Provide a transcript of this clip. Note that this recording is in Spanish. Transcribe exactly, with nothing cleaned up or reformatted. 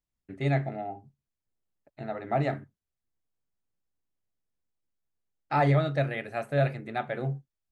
Argentina, como en la primaria. Ah, ya cuando te regresaste de Argentina a Perú.